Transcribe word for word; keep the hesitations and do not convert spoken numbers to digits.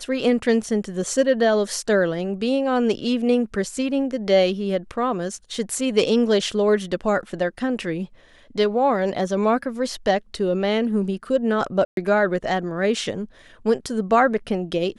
re-entrance into the citadel of Stirling, being on the evening preceding the day he had promised should see the English lords depart for their country, De Warenne, as a mark of respect to a man whom he could not but regard with admiration, went to the Barbican gate